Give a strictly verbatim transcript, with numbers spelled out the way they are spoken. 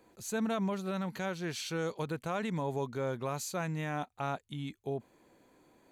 Semra, možda da nam kažeš o detaljima ovog glasanja, a i o